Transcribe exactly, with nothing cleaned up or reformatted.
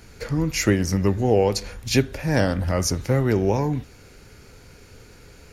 Countries in the world, Japan has a very long